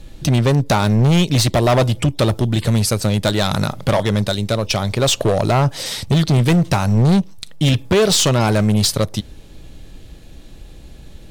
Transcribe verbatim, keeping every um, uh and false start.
ultimi vent'anni lì si parlava di tutta la pubblica amministrazione italiana, però ovviamente all'interno c'è anche la scuola. Negli ultimi vent'anni il personale amministrativo